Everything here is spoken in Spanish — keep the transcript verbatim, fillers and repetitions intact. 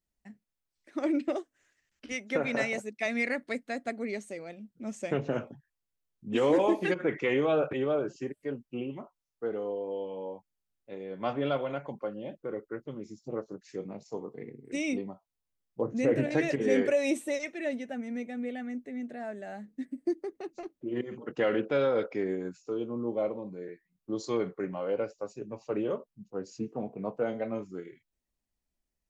¿O no? ¿Qué, qué opináis acerca de mi respuesta? Está curiosa igual, no sé. Yo, fíjate que iba, iba a decir que el clima, pero eh, más bien la buena compañía, pero creo que me hiciste reflexionar sobre el Sí, clima. Porque dentro de ahorita mí lo, lo que, improvisé, pero yo también me cambié la mente mientras hablaba. sí, porque ahorita que estoy en un lugar donde incluso en primavera está haciendo frío, pues sí, como que no te dan ganas de,